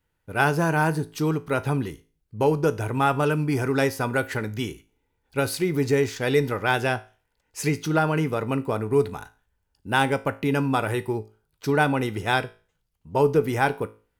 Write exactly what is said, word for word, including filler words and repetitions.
राजाराज चोल प्रथमले बौद्ध धर्मावलम्बीहरूलाई संरक्षण दिए र श्रीविजय शैलेन्द्र राजा श्री चुलामणीवर्मनको अनुरोधमा नागपट्टिनममा रहेको चूडामणि विहार बौद्ध विहारको